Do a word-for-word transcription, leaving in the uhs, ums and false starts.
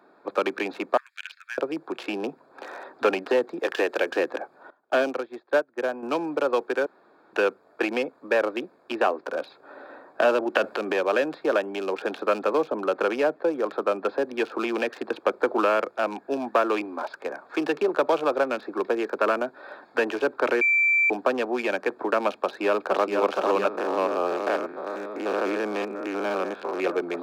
L'autori principal, Verdi, Puccini, Donizetti, etcètera, etcètera. Ha enregistrat gran nombre d'òperes de primer Verdi i d'altres. Ha debutat també a València l'any mil nou-cents setanta-dos amb La Traviata i el setanta-set hi assolí un èxit espectacular amb Un ballo in maschera. Fins aquí el que posa la gran enciclopèdia catalana d'en Josep Carrera, que acompanya avui en aquest programa especial que Ràdio Barcelona i evidentment li donem la més cordial benvinguda.